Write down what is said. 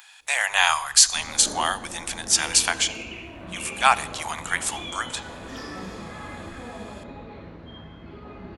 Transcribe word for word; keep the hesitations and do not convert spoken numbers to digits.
"There now," exclaimed the squire with infinite satisfaction. "You've got it, you ungrateful brute."